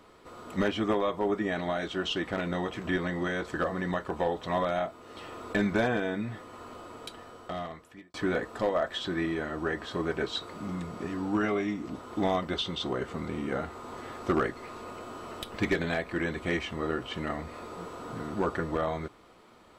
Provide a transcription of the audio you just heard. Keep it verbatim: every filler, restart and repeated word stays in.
measure the level with the analyzer so you kind of know what you're dealing with, figure out how many microvolts and all that, and then um, feed it through that coax to the uh, rig so that it's a really long distance away from the uh, the rig to get an accurate indication whether it's, you know, working well. And